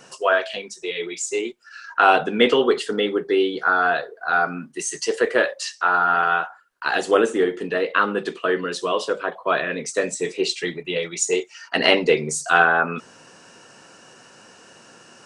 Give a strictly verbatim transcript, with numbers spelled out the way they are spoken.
why I came to the A O E C. Uh, the middle, which for me would be uh, um, the certificate, uh, as well as the open day and the diploma as well. So I've had quite an extensive history with the A O E C, and endings. Um,